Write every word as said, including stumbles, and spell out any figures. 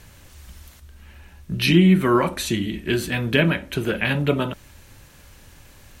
G. verreauxi is endemic to the Andaman